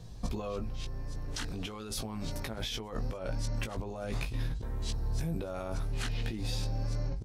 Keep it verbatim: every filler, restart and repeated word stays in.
upload. Enjoy this one. It's kind of short, but drop a like, and uh, peace.